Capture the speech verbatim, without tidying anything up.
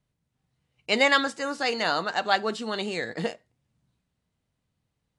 And then I'm going to still say no. I'm, I'm like, what you want to hear?